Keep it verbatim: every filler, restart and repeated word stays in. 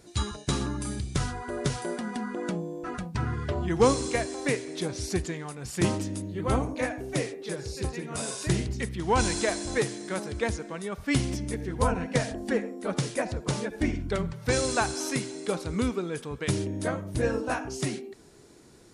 You won't get fit just sitting on a seat. You won't get fit just sitting on a seat. If you want to get fit, gotta get up on your feet. If you want to get fit, gotta get up on your feet. Don't fill that seat, gotta move a little bit. Don't fill that seat.